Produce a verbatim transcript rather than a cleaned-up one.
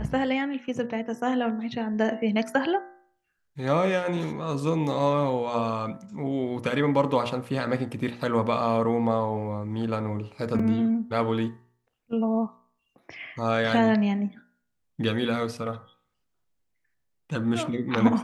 سهلة يعني الفيزا بتاعتها سهلة والمعيشة عندها في هناك سهلة؟ اه يعني اظن اه و... وتقريبا برضو عشان فيها اماكن كتير حلوه بقى، روما وميلان والحتت دي، امم. نابولي. الله. اه يعني فعلا يعني. جميله قوي الصراحه. طب مش ن- ما